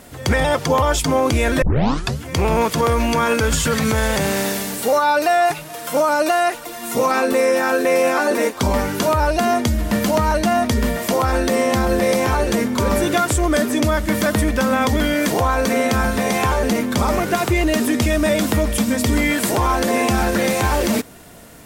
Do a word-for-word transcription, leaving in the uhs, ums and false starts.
Mes proches m'ont rien laissé. Montre-moi le chemin. Faut aller, faut aller, faut aller, aller à l'école. Faut aller, faut aller, faut aller, aller à l'école. Petit garçon, mais dis-moi que fais-tu dans la rue? Faut aller, aller à l'école. Maman t'a bien éduqué, mais il faut que tu t'instruises. Faut aller, aller à l'école.